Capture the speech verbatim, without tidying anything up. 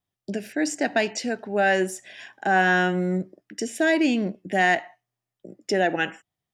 the first step I took was um, deciding that did I want